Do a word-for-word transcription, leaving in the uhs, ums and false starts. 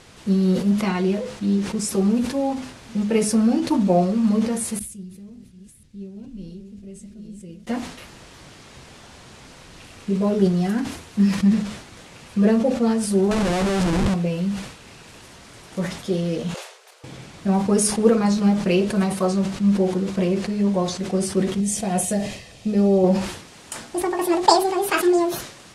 em Itália e custou muito, um preço muito bom, muito acessível. E eu amei, comprei essa camiseta de bolinha, branco com azul, agora também, porque é uma cor escura, mas não é preto, né? Foge um pouco do preto e eu gosto de cor escura que disfarça meu... Isso é um pouco acima do peso, então disfarça meus